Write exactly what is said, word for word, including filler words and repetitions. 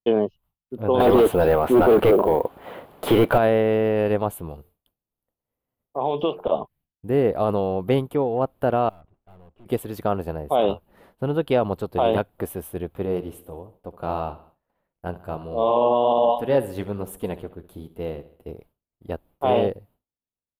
なります、なります。なんか結構、切り替えれますもん。あ、本当ですか？で、あの、勉強終わったら、あの休憩する時間あるじゃないですか。はい。その時はもうちょっとリラックスするプレイリストとか、なんかもう、とりあえず自分の好きな曲聴いてってやっはい。て、